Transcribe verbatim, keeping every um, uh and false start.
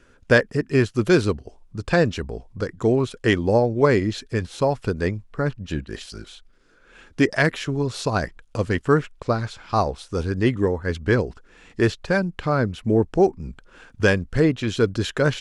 that it is the visible, the tangible, that goes a long ways in softening prejudices. The actual sight of a first-class house that a Negro has built is ten times more potent than pages of discussion